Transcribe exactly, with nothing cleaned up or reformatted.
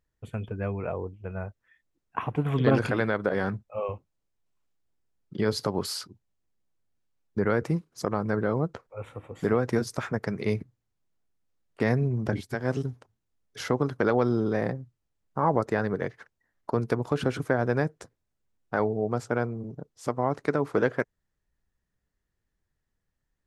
مثلا تداول او اللي انا حطيته في ايه اللي دماغك ليه؟ خلاني ابدا يعني؟ اه. يا اسطى بص، دلوقتي صلى على النبي الاول. بس افصل. دلوقتي يا اسطى احنا كان ايه؟ كان بشتغل الشغل في الاول آه، عبط يعني من الاخر. كنت بخش اشوف اعلانات او مثلا صفحات كده، وفي الاخر